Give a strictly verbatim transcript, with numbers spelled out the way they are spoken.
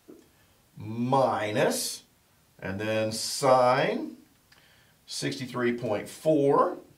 minus, and then sine sixty-three point four